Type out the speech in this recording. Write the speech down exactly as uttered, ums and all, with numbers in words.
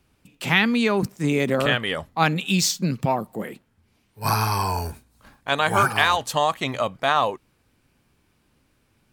Cameo Theater Cameo. on Easton Parkway. Wow. And I wow. heard Al talking about